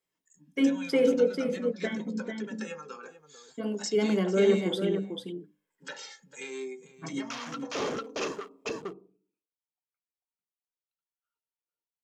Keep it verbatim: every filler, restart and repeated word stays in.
Sí, Sí, muy sí, sí, importante sí, también, sí, está, justamente me está llamando ahora. Tengo que Así ir a que, mirando de los fusiles. Dale, eh, te llamo.